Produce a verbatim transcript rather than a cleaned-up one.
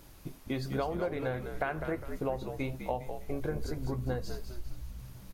is grounded in a tantric philosophy of intrinsic goodness.